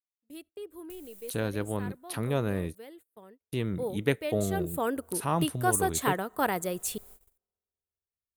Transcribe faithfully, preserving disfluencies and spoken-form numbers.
제가 ଯେ번 작년에 팀 이백 봉 사은품으로 ଟିକସ ଛାଡ଼ କରାଯାଇଛି।